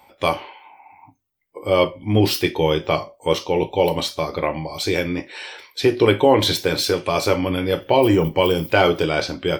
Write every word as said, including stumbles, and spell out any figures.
mustikoita, olisiko ollut kolmesataa grammaa siihen, niin siitä tuli konsistenssiltaan semmoinen ja paljon paljon täyteläisempi ja